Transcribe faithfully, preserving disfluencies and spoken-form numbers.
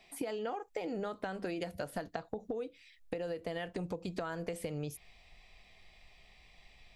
Hacia el norte, no tanto ir hasta Salta, Jujuy, pero detenerte un poquito antes en Misiones.